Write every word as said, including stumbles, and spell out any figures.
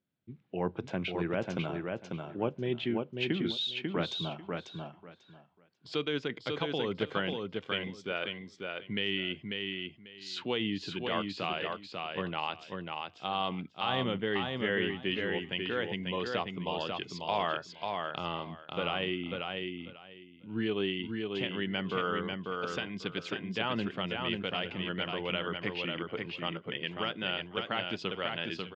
or potentially, or potentially retina. retina. What made you what made choose, you choose retina? Retina. Retina. So there's like so a couple like of different, couple of different things, that, things that may may sway you to the dark side, dark side or not or not. Um, I am a very I am very, very visual very thinker. Visual I think thinker. most I think ophthalmologists, ophthalmologists are, are um, but I but I really really can't remember, can't remember a sentence if it's written down in front of me, but I can remember whatever picture you put in front of me. In retina, the practice of retina is